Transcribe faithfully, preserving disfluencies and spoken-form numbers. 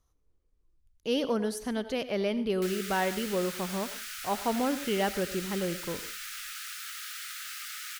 এই অনুষ্ঠানতে এলেন দেউৰী, বাৰ্ডি বড়োসহ অসমৰ ক্ৰীড়া প্ৰতিভালৈকো